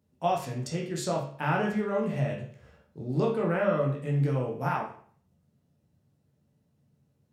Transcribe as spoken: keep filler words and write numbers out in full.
often take yourself out of your own head, look around and go, wow,